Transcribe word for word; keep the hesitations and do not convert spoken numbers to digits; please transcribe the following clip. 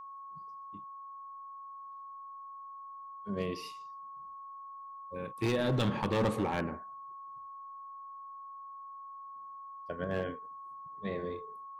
ماشي. آه، ايه اقدم حضارة في العالم؟ تمام. مية مية.